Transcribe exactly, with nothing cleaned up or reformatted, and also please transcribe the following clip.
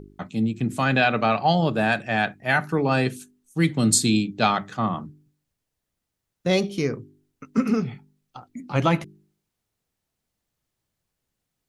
And you can find out about all of that at afterlife frequency dot com. Thank you. I'd like to